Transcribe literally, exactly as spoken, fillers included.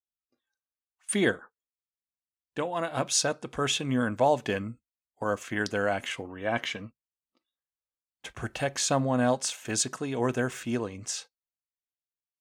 Fear. Don't want to upset the person you're involved in or fear their actual reaction. To protect someone else physically or their feelings.